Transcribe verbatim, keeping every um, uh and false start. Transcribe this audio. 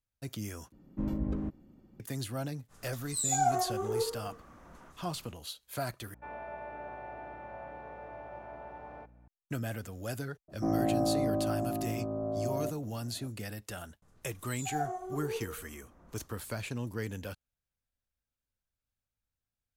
Like you. Keep things running, everything would suddenly stop. Hospitals, factories. No matter the weather, emergency, or time of day, you're the ones who get it done. At Grainger, we're here for you with professional-grade industrial.